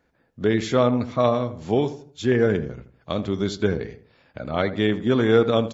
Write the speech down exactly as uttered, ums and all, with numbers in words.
Bashan ha Voth Jair, unto this day. And I gave Gilead unto